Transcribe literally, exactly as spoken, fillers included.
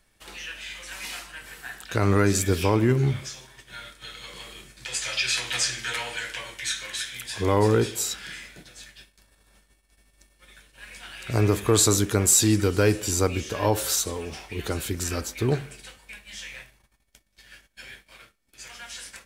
Can raise the volume. Lower it. And of course, as you can see, the date is a bit off, so we can fix that too.